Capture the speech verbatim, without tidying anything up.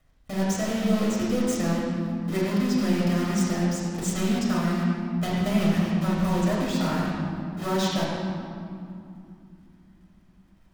and upsetting bullets he did so, wriggled his way down the steps at the same time that man on Paul's other side rushed up.